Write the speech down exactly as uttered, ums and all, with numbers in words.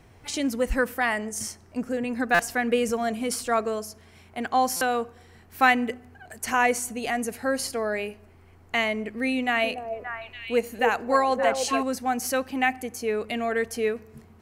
Connections with her friends, including her best friend Basil and his struggles, and also find ties to the ends of her story and reunite with that world that she was once so connected to in order to